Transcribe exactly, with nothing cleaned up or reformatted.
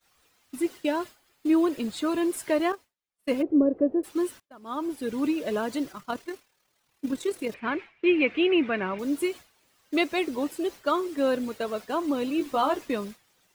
زِ کیٛاہ میون انشورنس کریا صحت مرکزس منٛز تمام ضروری علاجن احاطہٕ؟ بہٕ چھس یژھان یہ یقینی بناون ز مےٚ پیٹھ گوٚژھ نہٕ کانٛہہ غیر متوقع مٲلی بار پیون۔